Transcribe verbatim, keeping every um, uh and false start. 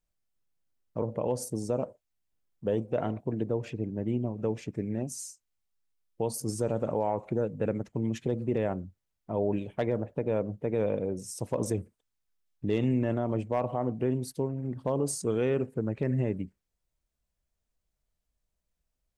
اروح بقى وسط الزرع، بعيد بقى عن كل دوشه المدينه ودوشه الناس، وسط الزرع بقى واقعد كده. ده لما تكون المشكله كبيره يعني، او الحاجه محتاجه محتاجه صفاء ذهن. لان انا مش بعرف اعمل برين ستورمنج خالص غير في مكان هادي.